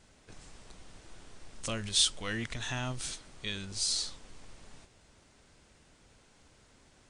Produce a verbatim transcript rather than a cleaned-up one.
the largest square you can have is